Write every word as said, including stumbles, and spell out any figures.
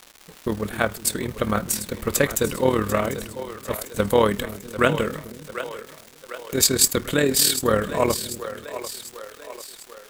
we will have to implement the protected override of the void render. This is the place where all of